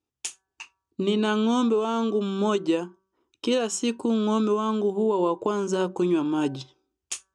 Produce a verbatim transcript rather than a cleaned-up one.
Nina ng'ombe wangu mmoja. Kila siku ng'ombe wangu huwa wa kwanza kunywa maji.